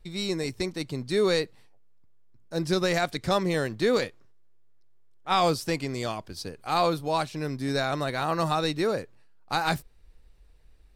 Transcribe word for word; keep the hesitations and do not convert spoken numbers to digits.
T V and they think they can do it until they have to come here and do it. I was thinking the opposite. I was watching them do that. I'm like, I don't know how they do it. I, I